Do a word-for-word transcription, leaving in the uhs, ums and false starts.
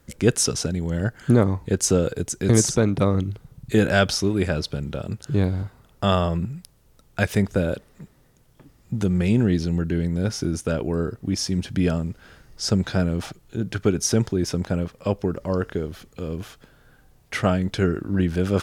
gets us anywhere. No, it's a it's it's and it's been done. It absolutely has been done. Yeah. Um, I think that the main reason we're doing this is that we're we seem to be on some kind of, to put it simply, some kind of upward arc of of trying to revivify